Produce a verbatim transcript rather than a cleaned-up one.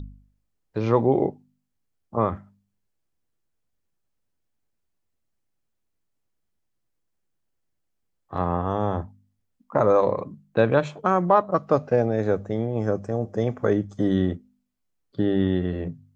Você jogou. Ah, ah, cara, deve achar barato até, né? Já tem, já tem um tempo aí que, que